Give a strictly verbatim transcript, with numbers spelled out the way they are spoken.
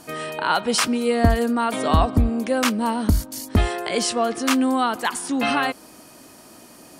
hab ich mir immer Sorgen gemacht. Ich wollte nur, dass du heim